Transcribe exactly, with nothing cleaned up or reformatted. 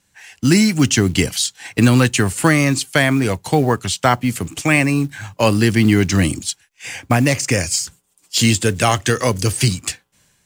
Lead with your gifts, and don't let your friends, family, or coworkers stop you from planning or living your dreams. My next guest, she's the doctor of the feet.